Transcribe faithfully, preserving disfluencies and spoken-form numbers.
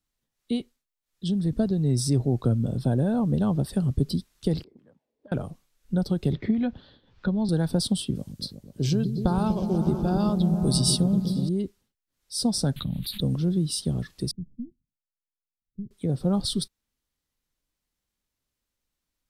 Et je ne vais pas donner zéro comme valeur, mais là on va faire un petit calcul. Alors, notre calcul commence de la façon suivante. Je pars au départ d'une position qui est cent cinquante. Donc je vais ici rajouter ceci. Il va falloir soustraire.